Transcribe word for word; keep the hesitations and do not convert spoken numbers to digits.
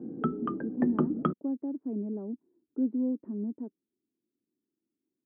बिथाङा क्वार्टार फाइनेलाव गोजौआव थांनो थाखाय